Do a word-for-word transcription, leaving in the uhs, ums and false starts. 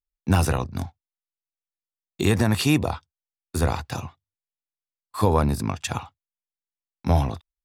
Nazrel dnu. Jeden chýba, zrátal. Chovanec mlčal. Mohlo